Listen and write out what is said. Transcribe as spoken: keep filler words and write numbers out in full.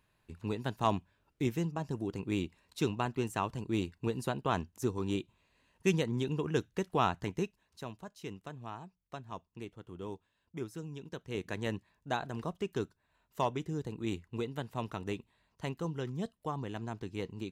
Nguyễn Văn Phong, Ủy viên Ban Thường vụ Thành ủy, Trưởng Ban Tuyên giáo Thành ủy Nguyễn Doãn Toản dự hội nghị, ghi nhận những nỗ lực, kết quả, thành tích trong phát triển văn hóa, văn học, nghệ thuật thủ đô, biểu dương những tập thể cá nhân đã đóng góp tích cực. Phó Bí thư Thành ủy Nguyễn Văn Phong khẳng định, thành công lớn nhất qua mười lăm năm thực hiện nghị